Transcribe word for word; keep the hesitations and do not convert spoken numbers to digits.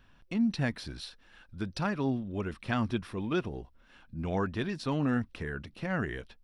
In Texas, the title would have counted for little, nor did its owner care to carry it.